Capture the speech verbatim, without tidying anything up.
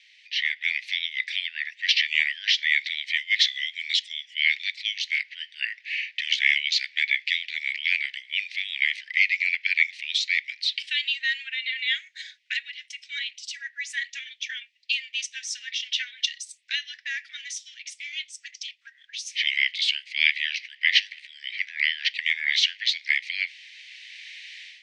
She had been a fellow at Colorado Christian University until a few weeks ago when the school quietly closed that program. Tuesday, Ellis admitted guilt in Atlanta to one felony for aiding and abetting false statements. If I knew then what I know now, I would have declined to represent Donald Trump in these post-election challenges. I look back on this whole experience with deep remorse. She'll have to serve five years probation, perform one hundred hours community service, and pay five